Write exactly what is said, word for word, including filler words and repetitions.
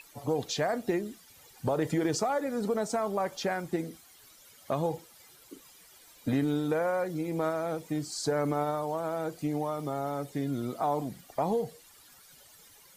called chanting, but if you recite it, it's going to sound like chanting. Aho. Lillahi ma fis samawati wa ma fil ard. Aho.